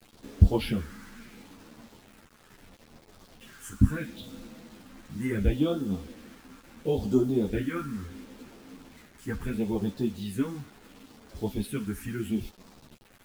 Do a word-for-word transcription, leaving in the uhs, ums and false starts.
prochain. Ce prêtre, né à Bayonne, ordonné à Bayonne, qui après avoir été dix ans professeur de philosophie,